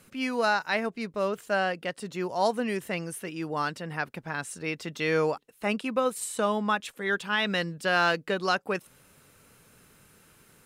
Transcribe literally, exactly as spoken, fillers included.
You, uh, I hope you both uh, get to do all the new things that you want and have capacity to do. Thank you both so much for your time, and uh, good luck with